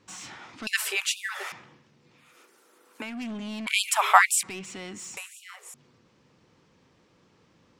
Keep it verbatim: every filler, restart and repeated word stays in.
for the future. May we lean into hard spaces